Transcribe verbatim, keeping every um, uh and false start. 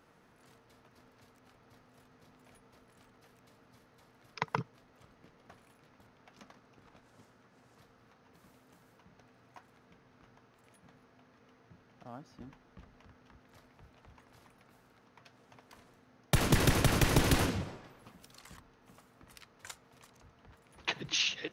Ah, sim. Good shit.